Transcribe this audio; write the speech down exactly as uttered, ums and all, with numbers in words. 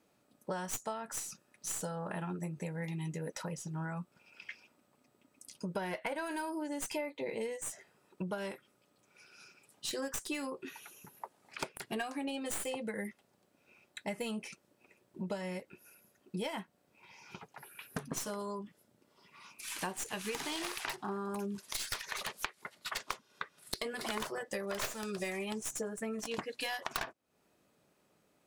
last box, so I don't think they were gonna do it twice in a row. But I don't know who this character is, but she looks cute. I know her name is Saber, I think, but yeah. So that's everything. Um, in the pamphlet there was some variants to the things you could get.